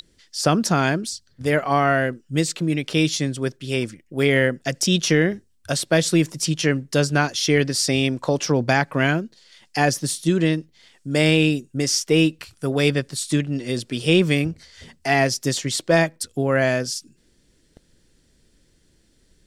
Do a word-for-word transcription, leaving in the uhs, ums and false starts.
Sometimes there are miscommunications with behavior where a teacher, especially if the teacher does not share the same cultural background as the student, may mistake the way that the student is behaving as disrespect or as